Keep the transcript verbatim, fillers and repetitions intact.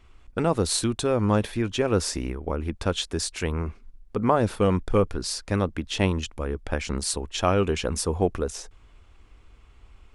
Another suitor might feel jealousy while he touched this string, but my firm purpose cannot be changed by a passion so childish and so hopeless.